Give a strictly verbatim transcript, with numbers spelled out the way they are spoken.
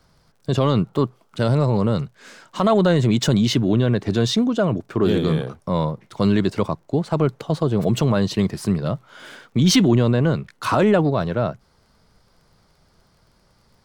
저는 또 제가 생각한 거는 하나구단이 지금 이천이십오 년에 대전 신구장을 목표로 예, 지금 예. 어, 건립에 들어갔고 삽을 터서 지금 엄청 많이 진행이 됐습니다. 이십오 년에는 가을 야구가 아니라